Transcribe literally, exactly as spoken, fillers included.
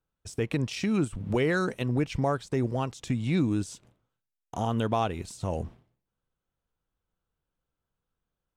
So they can choose where and which marks they want to use on their bodies. So